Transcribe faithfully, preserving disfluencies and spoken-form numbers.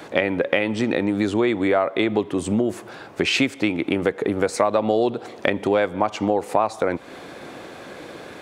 and engine, and in this way we are able to smooth the shifting in the, in the Strada mode and to have much more faster and